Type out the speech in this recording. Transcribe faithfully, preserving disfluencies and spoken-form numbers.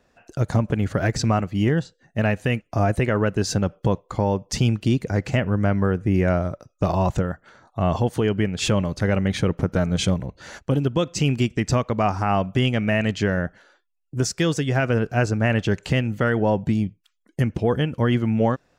a company for X amount of years. And I think uh, I think I read this in a book called Team Geek. I can't remember the uh, the author. Uh, hopefully it'll be in the show notes. I got to make sure to put that in the show notes. But in the book Team Geek, they talk about how being a manager, the skills that you have as a manager can very well be important or even more